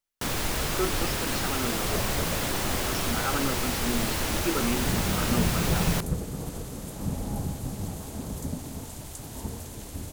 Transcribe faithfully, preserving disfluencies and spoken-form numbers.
Tots dos pensaven en la boca, però s'amagaven el pensament instintivament per no ofendre.